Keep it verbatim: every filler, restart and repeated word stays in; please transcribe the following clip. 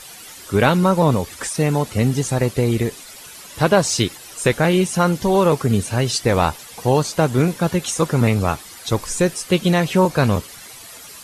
グランマ号の複製も展示されている。ただし、世界遺産登録に際しては、こうした文化的側面は、直接的な評価の